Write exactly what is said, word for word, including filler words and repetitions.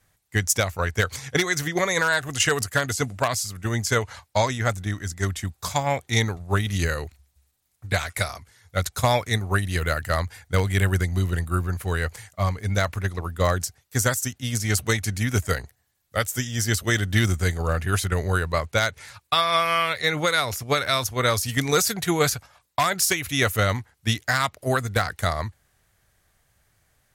Good stuff right there. Anyways, if you want to interact with the show, it's a kind of simple process of doing so. All you have to do is go to call in radio dot com. That's call in radio dot com. That will get everything moving and grooving for you um, in that particular regards, because that's the easiest way to do the thing. That's the easiest way to do the thing around here, so don't worry about that. Uh, and what else? What else? What else? You can listen to us on Safety F M, the app, or the .com.